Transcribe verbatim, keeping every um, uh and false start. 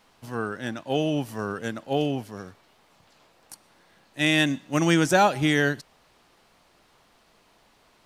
over and over and over. And when we was out here,